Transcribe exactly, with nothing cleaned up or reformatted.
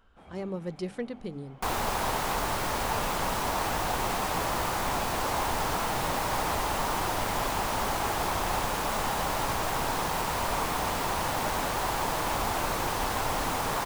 I am of a different opinion.